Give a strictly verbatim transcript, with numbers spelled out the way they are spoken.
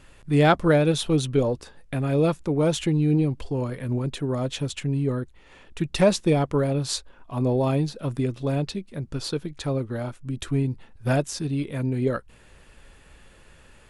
The apparatus was built, and I left the Western Union employ and went to Rochester, New York, to test the apparatus on the lines of the Atlantic and Pacific Telegraph between that city and New York.